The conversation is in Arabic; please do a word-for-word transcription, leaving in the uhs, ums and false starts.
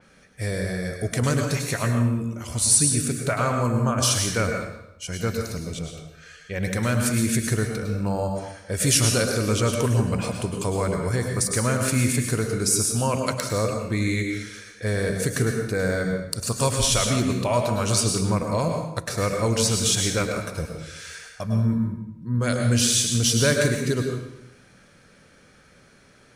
آه وكمان بتحكي عن خصوصية في التعامل مع الشهيدات، شهيدات الثلاجات. يعني كمان في فكرة إنه في شهداء الثلاجات كلهم بنحطوا بقوالب وهيك، بس كمان في فكرة الاستثمار أكثر بفكرة الثقافة الشعبية بالتعاطي مع جسد المرأة أكثر أو جسد الشهيدات أكثر. مش مش ذاكر كتير